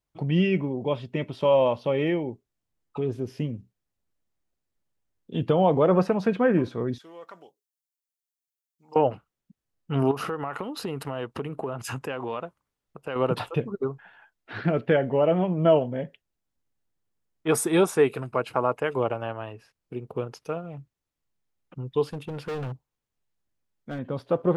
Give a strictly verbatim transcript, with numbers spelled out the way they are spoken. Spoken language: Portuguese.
comigo, gosto de tempo só, só eu, coisas assim. Então agora você não sente mais isso. Isso acabou. Bom, não vou afirmar que eu não sinto, mas por enquanto, até agora, até agora tá Até, tranquilo. até agora não, não, né? Eu, se- eu sei que não pode falar até agora, né? Mas por enquanto tá. Não tô sentindo isso aí, não. Ah, então você está